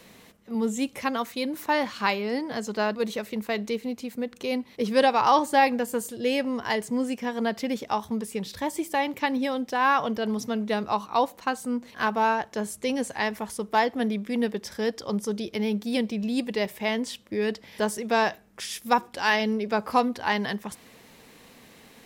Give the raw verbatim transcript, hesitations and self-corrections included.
Musik kann auf jeden Fall heilen, also da würde ich auf jeden Fall definitiv mitgehen. Ich würde aber auch sagen, dass das Leben als Musikerin natürlich auch ein bisschen stressig sein kann hier und da und dann muss man wieder auch aufpassen, aber das Ding ist einfach, sobald man die Bühne betritt und so die Energie und die Liebe der Fans spürt, das überschwappt einen, überkommt einen einfach.